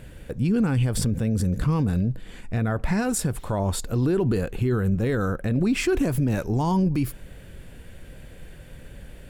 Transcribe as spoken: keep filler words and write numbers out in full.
You and I have some things in common, and our paths have crossed a little bit here and there, and we should have met long before.